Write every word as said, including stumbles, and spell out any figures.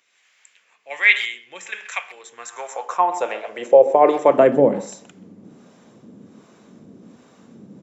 Already, Muslim couples must go for counseling before filing for divorce.